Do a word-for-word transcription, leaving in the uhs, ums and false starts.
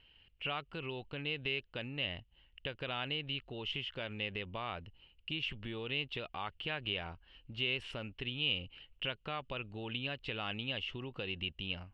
Truck रोकने दे कन्नै टकराने दी कोशश करने दे बाद किश ब्यौरें च आखेआ गेआ जे संतरियें ट्रक्का पर गोलियां चलानियां शुरू करी दित्तियां।